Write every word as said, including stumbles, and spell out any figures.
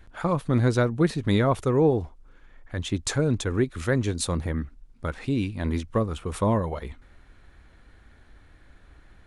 Halfman has outwitted me after all," and she turned to wreak vengeance on him, but he and his brothers were far away.